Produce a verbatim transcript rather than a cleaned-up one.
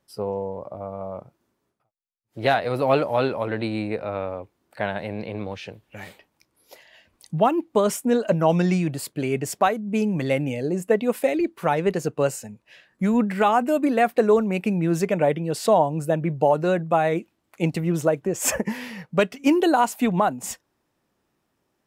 So uh, yeah, it was all all already uh, kind of in in motion. Right. One personal anomaly you display, despite being millennial, is that you're fairly private as a person. You'd rather be left alone making music and writing your songs than be bothered by interviews like this. But in the last few months,